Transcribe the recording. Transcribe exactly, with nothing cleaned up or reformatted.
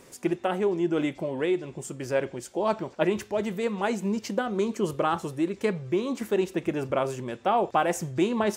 que ele tá reunido ali com o Raiden, com o Sub-Zero e com o Scorpion, a gente pode ver mais nitidamente os braços dele, que é bem diferente daqueles braços de metal, parece bem mais